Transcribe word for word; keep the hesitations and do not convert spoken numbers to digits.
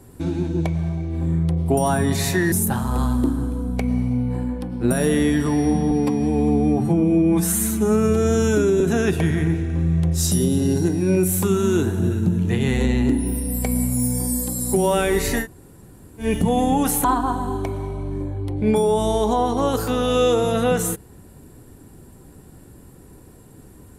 观世洒，泪如丝雨，心似莲。观世菩萨，摩诃萨。